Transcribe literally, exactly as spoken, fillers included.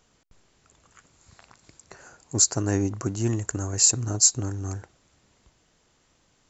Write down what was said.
установить будильник на восемнадцать ноль ноль